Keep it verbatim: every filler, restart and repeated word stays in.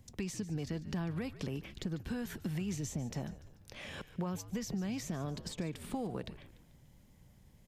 be submitted directly to the Perth Visa Centre. Whilst this may sound straightforward,